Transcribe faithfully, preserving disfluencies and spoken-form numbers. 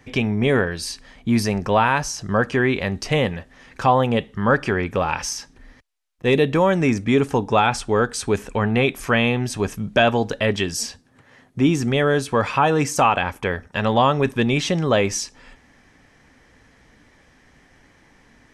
making mirrors using glass, mercury, and tin, calling it mercury glass. They'd adorn these beautiful glass works with ornate frames with beveled edges. These mirrors were highly sought after, and along with Venetian lace,